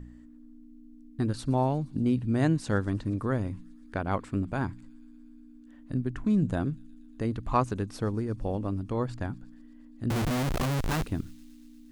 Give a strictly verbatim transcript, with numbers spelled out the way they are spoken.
and a small, neat manservant in grey got out from the back, and between them they deposited Sir Leopold on the doorstep and began to unpack him,